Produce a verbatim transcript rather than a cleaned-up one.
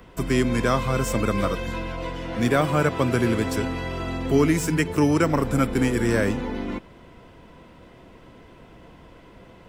യും നിരാഹാര സമരം നടത്തി. നിരാഹാര പന്തലിൽ വെച്ച് പോലീസിന്റെ ക്രൂരമർദ്ദനത്തിന് ഇരയായി